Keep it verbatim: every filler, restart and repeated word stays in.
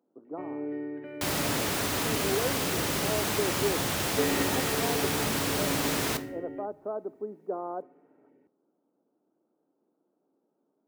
with God. And if I tried to please God,